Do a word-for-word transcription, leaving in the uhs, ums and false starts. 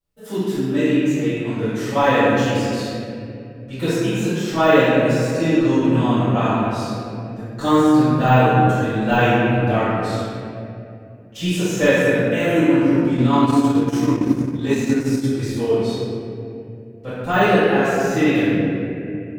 helpful to meditate on the trial of Jesus because it's a trial that is still going on around us, the constant battle between light and darkness. Jesus says that everyone who belongs to the truth listens to his voice. But Pilate asks Simeon,